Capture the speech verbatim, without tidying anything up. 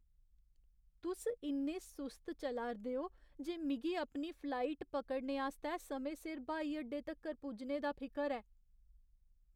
तुस इन्ने सुस्त चला 'रदे ओ जे मिगी अपनी फ्लाइट पकड़ने आस्तै समें सिर ब्हाई अड्डे तक्कर पुज्जने दा फिकर ऐ।